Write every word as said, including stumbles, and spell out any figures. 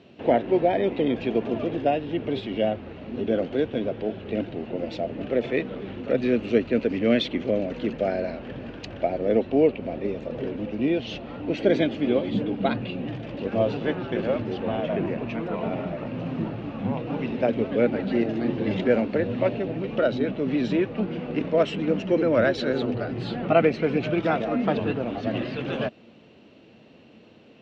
Em quarto lugar, eu tenho tido a oportunidade de prestigiar Ribeirão Preto. Ainda há pouco tempo conversava com o prefeito para dizer dos oitenta milhões que vão aqui para, para o aeroporto, uma lei falou muito nisso, os trezentos milhões do P A C que nós recuperamos para a mobilidade urbana aqui em Ribeirão Preto. Pode ter muito prazer que eu visito e posso, digamos, comemorar esses resultados. Parabéns, presidente. Obrigado. Faz